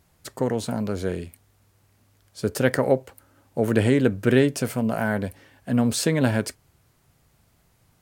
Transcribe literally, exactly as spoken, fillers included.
korrels aan de zee. Ze trekken op over de hele breedte van de aarde en omsingelen het